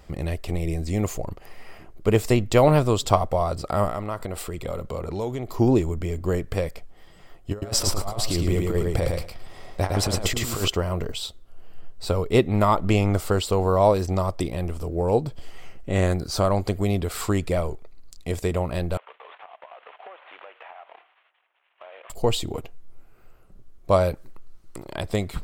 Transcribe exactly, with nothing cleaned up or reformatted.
in a Canadiens uniform. But if they don't have those top odds, I'm not going to freak out about it. Logan Cooley would be a great pick. Juraj Slafkovsky would be a great pick. The Habs have two first rounders. So it not being the first overall is not the end of the world. And so I don't think we need to freak out if they don't end up with those top odds. Of course you'd like to have them. Right? Of course you would. But I think